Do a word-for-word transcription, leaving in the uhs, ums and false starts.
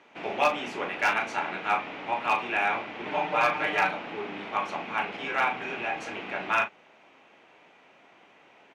ผมว่ามีส่วนในการรักษานะครับเพราะคราวที่แล้วคุณบอกว่าภรรยากับคุณมีความสัมพันธ์ที่ราบรื่นและสนิทกันมาก